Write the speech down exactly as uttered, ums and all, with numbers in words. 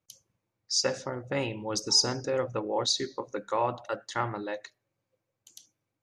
Sepharvaim was the center of the worship of the god Adramelech.